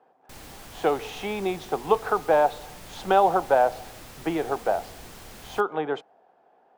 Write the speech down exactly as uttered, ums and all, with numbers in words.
So she needs to look her best, smell her best, be at her best. Certainly there's